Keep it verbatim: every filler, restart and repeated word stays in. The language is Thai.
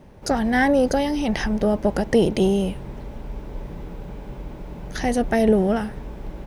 ก่อนหน้านี้ก็ยังเห็นทำตัวปกติดีใครจะไปรู้ล่ะ